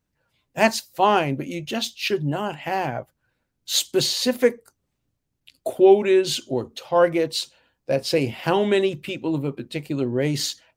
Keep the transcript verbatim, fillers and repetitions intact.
That's fine, but you just should not have specific quotas or targets that say how many people of a particular race